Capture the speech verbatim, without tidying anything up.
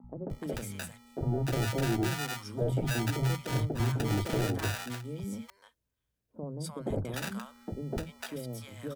Avec ses amis. Aujourd'hui, par le cuisine, son intercom, une cafetière